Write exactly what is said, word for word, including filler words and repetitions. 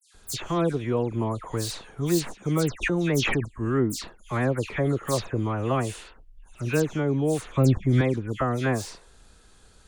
tired of the old Marquis, who is the most ill-natured brute I ever came across in my life, and there's no more fun to be made of the Baroness.